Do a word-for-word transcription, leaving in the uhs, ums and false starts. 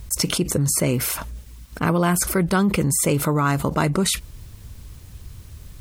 to keep them safe. I will ask for Duncan's safe arrival by bush